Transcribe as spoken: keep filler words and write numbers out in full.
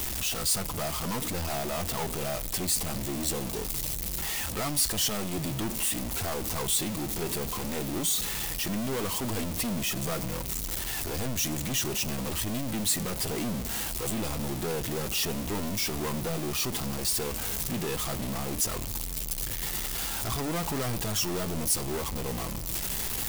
שעסק בהכנות להעלאת האופרה טריסטן ואיזולדה. רמס קשר ידידות עם קארל טאוסיג ופטר קורנליוס שנמנו על החוג האינטימי של וגנר, והם שהפגישו את שני המלחינים במסיבת רעים בווילה המהודרת ליד שנדון שהועמדה לרשות המייסטר בידי אחד ממעריציו. החבורה כולה הייתה שרויה במצב רוח מרומם.